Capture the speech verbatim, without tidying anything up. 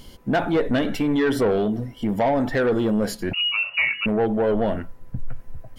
Not yet nineteen years old, he voluntarily enlisted in World War One.